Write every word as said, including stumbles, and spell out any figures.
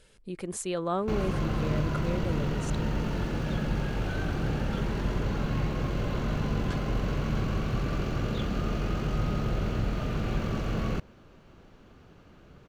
You can see a long way from here and clear in the distance.